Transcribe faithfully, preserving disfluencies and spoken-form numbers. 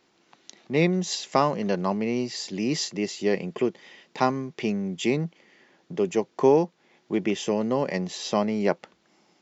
Names found in The nominees' list This Year include Thum Ping Tjin Djoko Wibisono and Sonny Yap